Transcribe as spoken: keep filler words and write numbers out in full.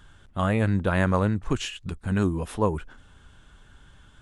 I and Diamelin pushed the canoe afloat.